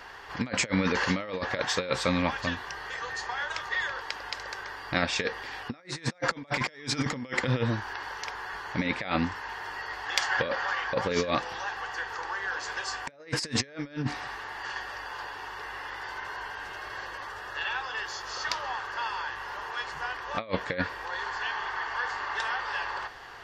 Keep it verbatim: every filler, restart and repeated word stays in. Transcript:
I might try him with the Chimera lock actually, that's on and off on. Ah shit. Now he's used that comeback, he can't use the comeback. I mean he can, but hopefully he won't. Belly to German. Oh, okay.